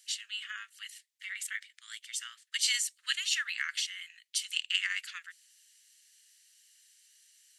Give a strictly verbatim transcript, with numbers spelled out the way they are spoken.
should we have with very smart people like yourself, which is, what is your reaction to the A I conversation?